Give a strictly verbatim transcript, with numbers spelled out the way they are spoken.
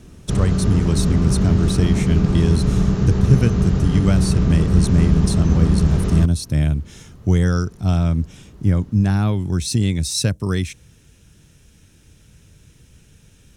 Strikes me listening to this conversation is the pivot that the U S had made, has made in some ways in Afghanistan, where um, you know now we're seeing a separation